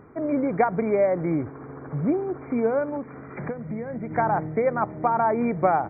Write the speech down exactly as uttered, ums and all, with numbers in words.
Emily Gabriele, vinte anos, campeã de karatê na Paraíba.